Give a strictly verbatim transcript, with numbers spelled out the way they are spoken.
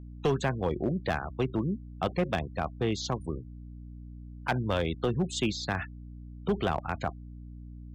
tôi ra ngồi uống trà với Tuấn ở cái bàn cà phê sau vườn. Anh mời tôi hút shisha, thuốc lào Ả Rập.